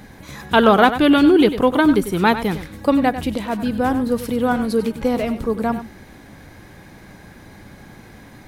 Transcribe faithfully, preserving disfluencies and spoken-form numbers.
Alors, rappelons-nous les programmes de ce matin. Comme d'habitude, Habiba, nous offrirons à nos auditeurs un programme